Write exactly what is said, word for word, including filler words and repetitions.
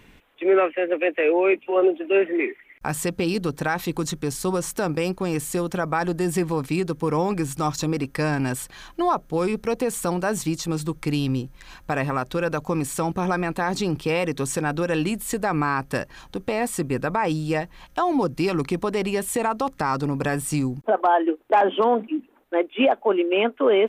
de mil novecentos e noventa e oito, ano de dois mil. A C P I do tráfico de pessoas também conheceu o trabalho desenvolvido por O N Gs norte-americanas no apoio e proteção das vítimas do crime. Para a relatora da Comissão Parlamentar de Inquérito, senadora Lídice da Mata, do P S B da Bahia, é um modelo que poderia ser adotado no Brasil. O trabalho das O N Gs, né, de acolhimento, esse